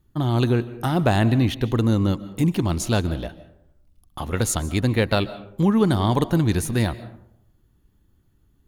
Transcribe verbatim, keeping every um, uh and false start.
ആളുകൾ ആ ബാൻഡിനെ ഇഷ്ടപ്പെടുന്നതെന്ന് എനിക്ക് മനസ്സിലാകുന്നില്ല. അവരുടെ സംഗീതം കേട്ടാൽ മുഴുവൻ ആവർത്തന വിരസതയാണ്.